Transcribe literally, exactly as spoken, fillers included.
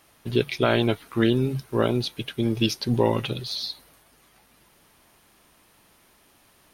A intermediate line of green runs between these two borders.